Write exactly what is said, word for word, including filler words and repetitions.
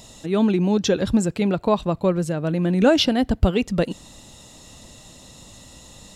היום לימוד של איך מזכים לקוח והכל וזה, אבל אם אני לא אשנה את הפריט באינטרנט,